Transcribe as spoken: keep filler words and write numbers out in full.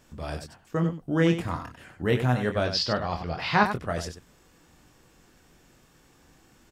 Buds from Raycon. Raycon earbuds start off at about half the price